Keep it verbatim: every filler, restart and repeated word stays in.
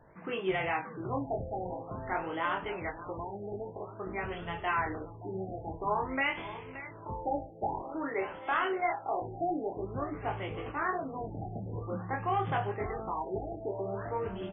Quindi ragazzi, non facciamo cavolate, mi raccomando, non trasformiamo il Natale in una catacombe. Testa sulle spalle o quello che non sapete fare, non fate questa cosa, potete farlo anche con un po' di